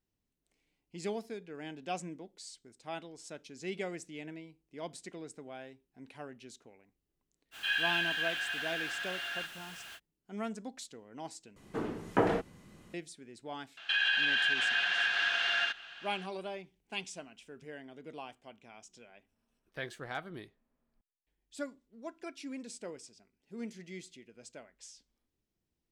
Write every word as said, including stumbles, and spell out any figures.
He's authored around a dozen books with titles such as Ego is the Enemy, The Obstacle is the Way, and Courage is Calling. Ryan operates the Daily Stoic podcast and runs a bookstore in Austin. He lives with his wife and their two sons. Ryan Holiday, thanks so much for appearing on the Good Life podcast today. Thanks for having me. So, what got you into Stoicism? Who introduced you to the Stoics?